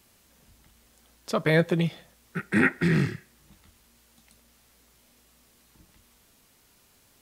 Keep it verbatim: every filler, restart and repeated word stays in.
What's up, Anthony?